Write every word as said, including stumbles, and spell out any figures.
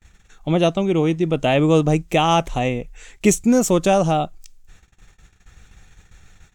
और मैं चाहता हूँ कि रोहित ही बताए, बिकॉज भाई क्या था ये, किसने सोचा था